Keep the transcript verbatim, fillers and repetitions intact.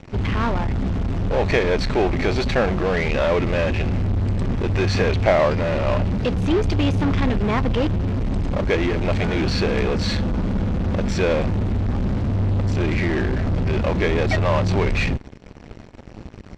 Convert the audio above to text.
Power. Okay, that's cool, because this turned green. I would imagine that this has power now. It seems to be some kind of navigation. Okay, you have nothing new to say. Let's, let's, uh, let's see here. Okay, that's an on switch.